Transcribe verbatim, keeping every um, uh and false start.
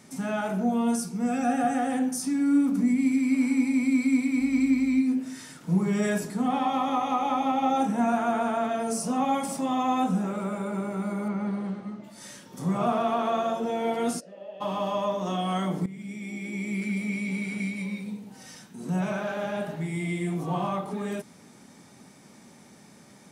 that was meant to be, with God as our Father, brothers all are we, let me walk with